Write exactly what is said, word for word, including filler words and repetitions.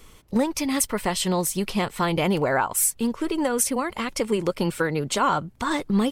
LinkedIn has professionals you can't find anywhere else, including those who aren't actively looking for a new job, but might